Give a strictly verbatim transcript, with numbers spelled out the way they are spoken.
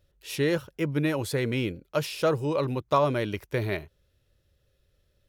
شیخ ابن عثیمین الشرح الممتع میں لکھتے ہیں